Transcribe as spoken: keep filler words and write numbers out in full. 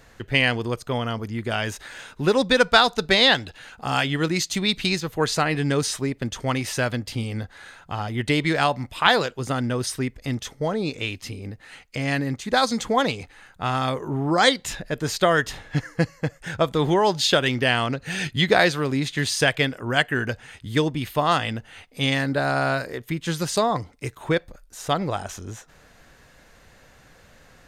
Japan with what's going on with you guys. Little bit about the band. Uh, you released two E Ps before signing to No Sleep in twenty seventeen. Uh, your debut album Pilot was on No Sleep in twenty eighteen. And in two thousand twenty, uh, right at the start of the world shutting down, you guys released your second record, You'll Be Fine. And uh, it features the song Equip Sunglasses.